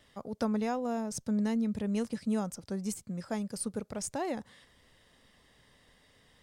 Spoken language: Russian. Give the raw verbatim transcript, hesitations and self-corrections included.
утомляла вспоминанием про мелких нюансов. То есть действительно механика супер простая,